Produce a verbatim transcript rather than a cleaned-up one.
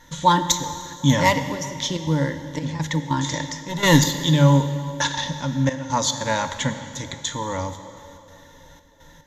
Want to. Yeah. That was the key word. They have to want it. It is. You know, I'm at a house at an opportunity to take a tour of.